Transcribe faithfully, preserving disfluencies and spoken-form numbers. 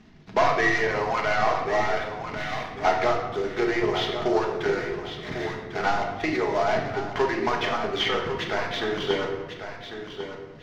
Bobby uh, went out, right? I got a good deal of support, uh, and I feel like that pretty much under the circumstances, uh,